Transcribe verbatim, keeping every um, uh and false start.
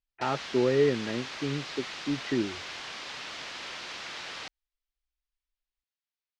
Passed away in nineteen sixty-two.